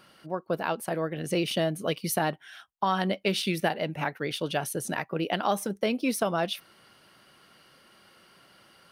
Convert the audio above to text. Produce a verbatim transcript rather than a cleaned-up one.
work with outside organizations, like you said, on issues that impact racial justice and equity. And also, thank you so much